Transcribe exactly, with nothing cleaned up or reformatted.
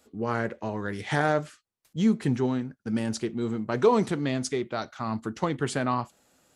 wide already have. You can join the Manscaped movement by going to manscaped dot com for twenty percent off